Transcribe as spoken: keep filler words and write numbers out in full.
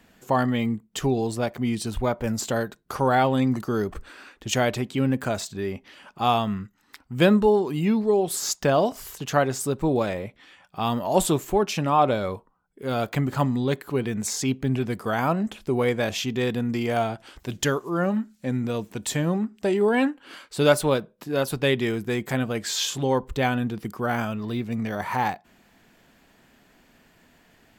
farming tools that can be used as weapons start corralling the group to try to take you into custody. Um, Vimble, you roll stealth to try to slip away. Um, also, Fortunato uh, can become liquid and seep into the ground the way that she did in the uh, the dirt room in the the tomb that you were in. So that's what that's what they do. Is they kind of like slurp down into the ground, leaving their hat.